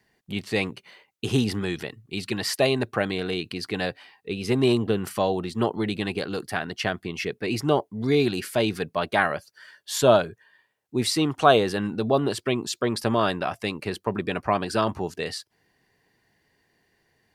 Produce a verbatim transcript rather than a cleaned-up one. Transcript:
you'd think he's moving. He's going to stay in the Premier League. He's going to, he's in the England fold. He's not really going to get looked at in the Championship, but he's not really favoured by Gareth. So we've seen players, and the one that spring, springs to mind that I think has probably been a prime example of this